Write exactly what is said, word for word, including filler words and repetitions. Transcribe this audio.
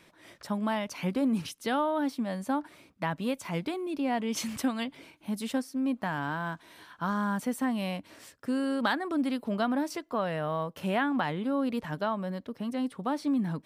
정말 잘된 일이죠? 하시면서 나비의 잘된 일이야를 신청을 해주셨습니다. 아, 세상에. 그 많은 분들이 공감을 하실 거예요. 계약 만료일이 다가오면 또 굉장히 조바심이 나고